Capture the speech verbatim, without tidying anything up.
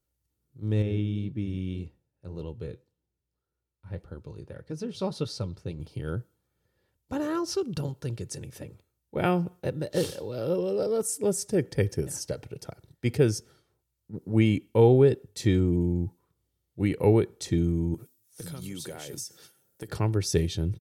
maybe a little bit hyperbole there, because there's also something here, but I also don't think it's anything. Well, uh, uh, well let's let's take take it a step at a time, because we owe it to we owe it to you guys, the conversation,